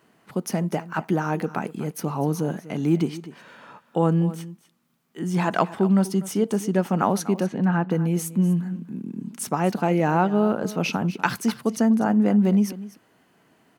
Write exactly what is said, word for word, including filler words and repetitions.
Prozent der Ablage bei ihr zu Hause erledigt. Und sie hat auch prognostiziert, dass sie davon ausgeht, dass innerhalb der nächsten zwei, drei Jahre es wahrscheinlich achtzig Prozent sein werden, wenn nicht